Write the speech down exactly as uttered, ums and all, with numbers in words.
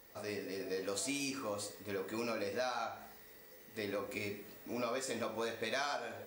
De, de, de los hijos, de lo que uno les da, de lo que uno a veces no puede esperar.